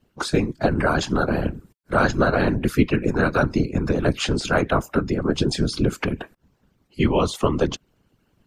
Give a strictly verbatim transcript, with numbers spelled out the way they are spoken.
Singh and Raj Narayan. Raj Narayan defeated Indira Gandhi in the elections right after the emergency was lifted. He was from the